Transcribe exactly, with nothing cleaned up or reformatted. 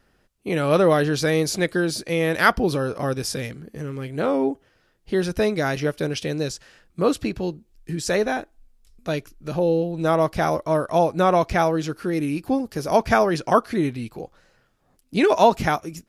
You know, otherwise you're saying Snickers and apples are, are the same. And I'm like, no, here's the thing, guys. You have to understand this. Most people who say that, like the whole not all cal or all not all calories are created equal, because all calories are created equal. You know, all cal